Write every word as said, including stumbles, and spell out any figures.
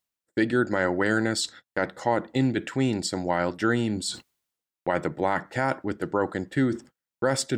Figured my awareness got caught in between some wild dreams. Why the black cat with the broken tooth rested